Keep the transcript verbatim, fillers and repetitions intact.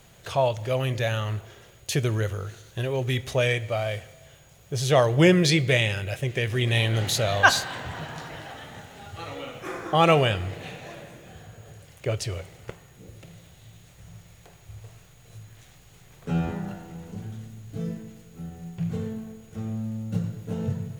called Going Down to the River. And it will be played by, this is our Whimsy Band. I think they've renamed themselves. On a whim. On a whim. Go to it.